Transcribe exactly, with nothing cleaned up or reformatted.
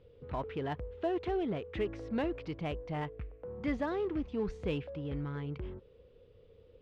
popular photoelectric smoke detector, designed with your safety in mind